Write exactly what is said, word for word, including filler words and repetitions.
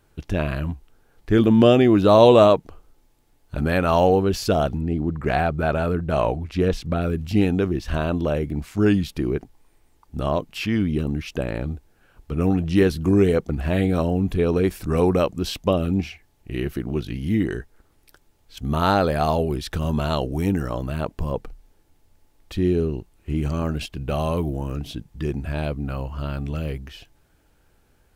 the time, till the money was all up, and then all of a sudden he would grab that other dog just by the gin of his hind leg and freeze to it. Not chew, you understand, but only just grip and hang on till they throwed up the sponge, if it was a year. Smiley always come out winner on that pup, till he harnessed a dog once that didn't have no hind legs.